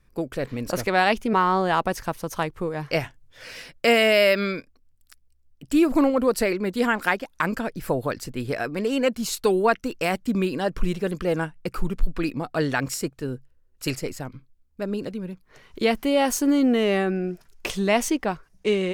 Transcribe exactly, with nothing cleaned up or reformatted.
god klat mennesker. Der skal være rigtig meget arbejdskraft at trække på, ja. Ja. Øhm, de økonomer, du har talt med, de har en række anker i forhold til det her. Men en af de store, det er, at de mener, at politikerne blander akutte problemer og langsigtede tiltag sammen. Hvad mener de med det? Ja, det er sådan en øh, klassiker øh,